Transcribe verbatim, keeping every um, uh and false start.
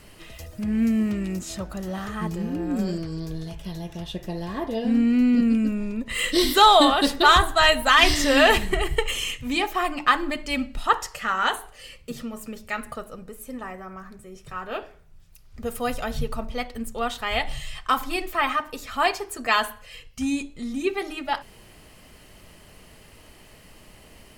Mmh, Schokolade. Mmh, lecker, lecker Schokolade. Mmh. So, Spaß beiseite. Wir fangen an mit dem Podcast. Ich muss mich ganz kurz ein bisschen leiser machen, sehe ich gerade, bevor ich euch hier komplett ins Ohr schreie. Auf jeden Fall habe ich heute zu Gast die liebe, liebe